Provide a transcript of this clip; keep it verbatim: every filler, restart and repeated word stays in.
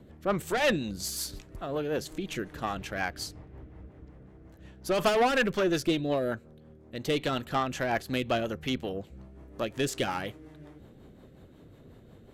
From friends! Oh, look at this. Featured contracts. So if I wanted to play this game more and take on contracts made by other people, like this guy,